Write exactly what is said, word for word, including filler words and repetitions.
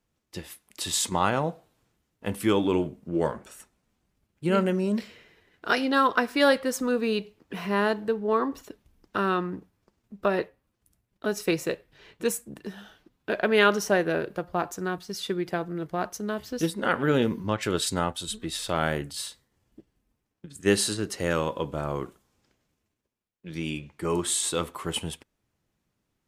to to smile and feel a little warmth. You know yeah. what I mean? Uh, you know, I feel like this movie had the warmth, um, but let's face it. This, I mean, I'll just say the, the plot synopsis. Should we tell them the plot synopsis? There's not really much of a synopsis besides this is a tale about the ghosts of Christmas